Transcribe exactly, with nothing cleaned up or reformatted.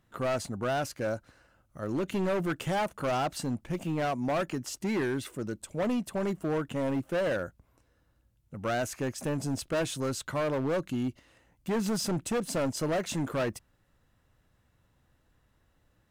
across Nebraska are looking over calf crops and picking out market steers for the twenty twenty-four County Fair. Nebraska Extension Specialist Carla Wilkie gives us some tips on selection criteria.